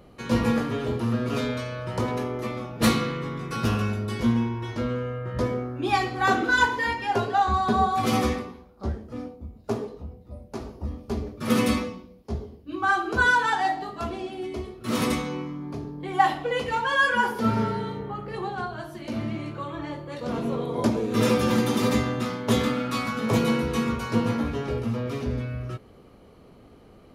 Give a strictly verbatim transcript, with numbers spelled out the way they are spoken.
Mientras más te quiero yo, más mala eres tú para mí. Y explícame la razón por qué juegas así con este corazón.